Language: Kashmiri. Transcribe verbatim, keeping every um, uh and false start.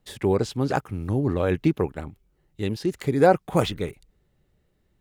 سٹورس منٛز اکھ نوٚو لایلٹی پروگرام ییٚمہ سۭتۍ خریدار خۄش گٔیۍ۔